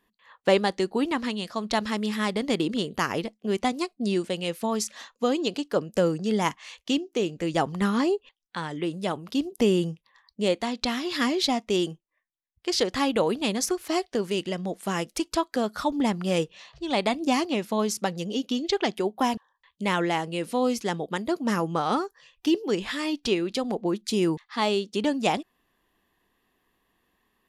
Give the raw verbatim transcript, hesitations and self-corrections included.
Vậy mà từ cuối năm hai nghìn không trăm hai mươi hai đến thời điểm hiện tại đó, người ta nhắc nhiều về nghề voice với những cái cụm từ như là kiếm tiền từ giọng nói, à, luyện giọng kiếm tiền, nghề tay trái hái ra tiền. Cái sự thay đổi này nó xuất phát từ việc là một vài TikToker không làm nghề nhưng lại đánh giá nghề voice bằng những ý kiến rất là chủ quan. Nào là nghề voice là một mảnh đất màu mỡ, kiếm mười hai triệu trong một buổi chiều, hay chỉ đơn giản